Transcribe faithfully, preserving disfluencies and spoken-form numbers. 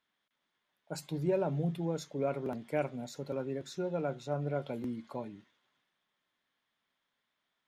Estudià a la Mútua Escolar Blanquerna sota la direcció d'Alexandre Galí i Coll.